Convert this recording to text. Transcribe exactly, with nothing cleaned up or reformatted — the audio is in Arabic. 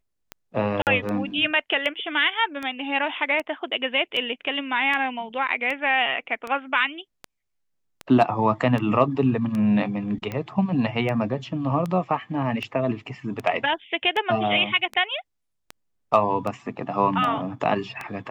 طيب آه ودي ما اتكلمش معاها بما ان هي رايحة جاية تاخد اجازات، اللي اتكلم معايا على موضوع اجازة كانت غصب عني. لا، هو كان الرد اللي من من جهتهم ان هي ما جاتش النهارده، فاحنا هنشتغل الكيسز بتاعتها. بس كده مفيش اي اه حاجة تانية. آه، بس كده، هو اه ما ما اتقالش حاجه